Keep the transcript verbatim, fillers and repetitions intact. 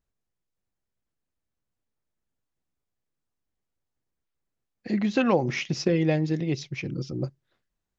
E, güzel olmuş. Lise eğlenceli geçmiş en azından.